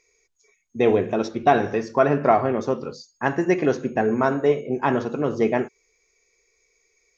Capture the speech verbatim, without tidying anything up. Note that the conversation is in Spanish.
de vuelta al hospital. Entonces, ¿cuál es el trabajo de nosotros? Antes de que el hospital mande, a nosotros nos llegan